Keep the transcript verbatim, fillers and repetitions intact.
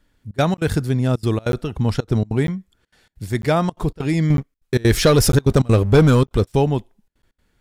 גם הולכת ונהיה זולה יותר, כמו שאתם אומרים, וגם הכותרים, אפשר לשחק אותם על הרבה מאוד פלטפורמות,